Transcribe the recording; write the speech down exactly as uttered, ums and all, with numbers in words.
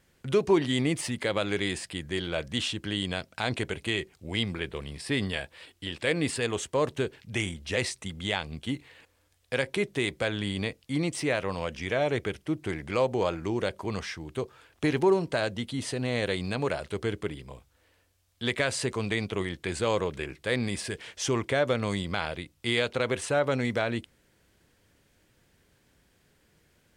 Dopo gli inizi cavallereschi della disciplina, anche perché Wimbledon insegna il tennis è lo sport dei gesti bianchi, racchette e palline iniziarono a girare per tutto il globo allora conosciuto per volontà di chi se ne era innamorato per primo. Le casse con dentro il tesoro del tennis solcavano i mari e attraversavano i vali